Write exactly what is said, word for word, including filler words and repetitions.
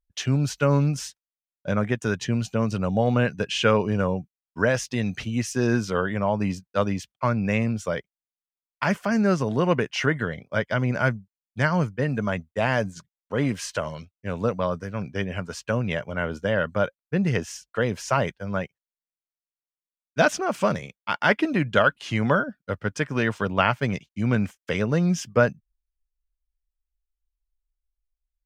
tombstones, and I'll get to the tombstones in a moment, that show, you know, rest in pieces, or, you know, all these, all these pun names. Like, I find those a little bit triggering. Like, I mean, I've now have been to my dad's gravestone, you know, well, they don't, they didn't have the stone yet when I was there, but been to his grave site, and like, that's not funny. I, I can do dark humor, particularly if we're laughing at human failings, but